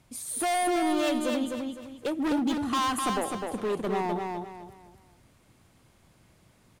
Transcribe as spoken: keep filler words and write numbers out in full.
So many eggs a week, it wouldn't be possible to breed them all.